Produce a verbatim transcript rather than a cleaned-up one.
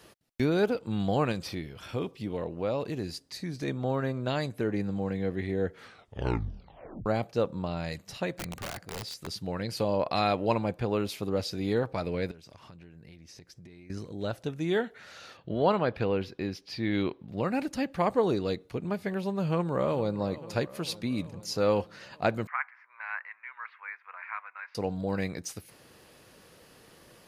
Good morning to you. Hope you are well. It is Tuesday morning, nine thirty in the morning over here. I wrapped up my typing practice this morning. So uh, one of my pillars for the rest of the year, by the way, there's one hundred eighty-six days left of the year. One of my pillars is to learn how to type properly, like putting my fingers on the home row and like type for speed. And so I've been practicing that in numerous ways, but I have a nice little morning. It's the